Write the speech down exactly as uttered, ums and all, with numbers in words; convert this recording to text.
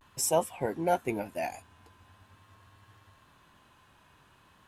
I myself heard nothing of that.